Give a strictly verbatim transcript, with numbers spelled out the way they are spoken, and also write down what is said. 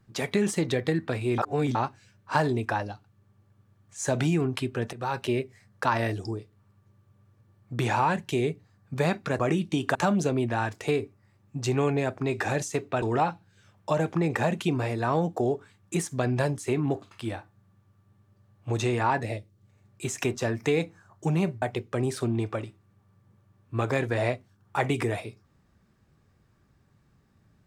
जटिल से जटिल पहेलियों का हल निकाला। सभी उनकी प्रतिभा के कायल हुए। बिहार के वह बड़ी टीकाथम जमींदार थे जिन्होंने अपने घर से परोड़ा और अपने घर की महिलाओं को इस बंधन से मुक्त किया। मुझे याद है, इसके चलते उन्हें टिप्पणी सुननी पड़ी, मगर वह अडिग रहे।